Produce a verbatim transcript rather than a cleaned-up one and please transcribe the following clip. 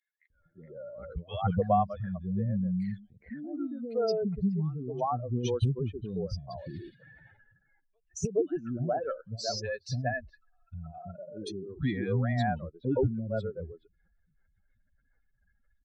Yeah, Barack Obama comes in and kind of uh, continues a lot of George Bush's foreign policy. But this letter that was sent uh, to Iran, or this open letter that was